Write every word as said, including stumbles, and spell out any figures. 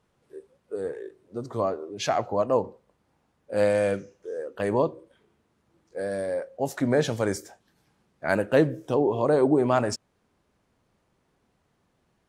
dadku shacabku waa dhowr qaybood qofkii meesha fariista yani qaybta hore ugu imaanaysa